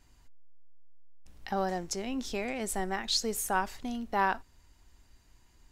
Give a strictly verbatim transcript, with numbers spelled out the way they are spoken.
And what I'm doing here is I'm actually softening that